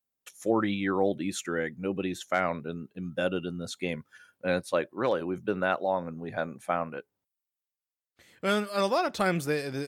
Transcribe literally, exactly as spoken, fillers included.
forty-year-old Easter egg nobody's found and embedded in this game. And it's like, really, we've been that long and we hadn't found it. And a lot of times, they,